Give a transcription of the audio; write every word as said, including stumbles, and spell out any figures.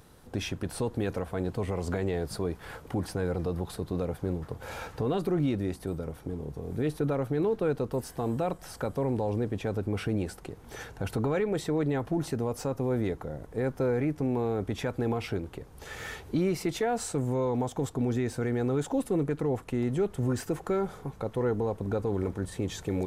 тысяча пятьсот метров, они тоже разгоняют свой пульс, наверное, до двухсот ударов в минуту, то у нас другие двести ударов в минуту. двести ударов в минуту – это тот стандарт, с которым должны печатать машинистки. Так что говорим мы сегодня о пульсе двадцатого века. Это ритм печатной машинки. И сейчас в Московском музее современного искусства на Петровке идет выставка, которая была подготовлена Политехническим